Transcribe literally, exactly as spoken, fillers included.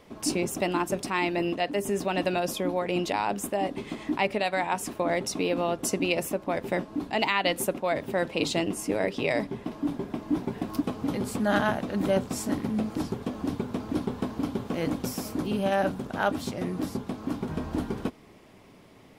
to spend lots of time, and that this is one of the most rewarding jobs that I could ever ask for, to be able to be a support for, an added support for patients who are here. It's not a death sentence. It's, you have options.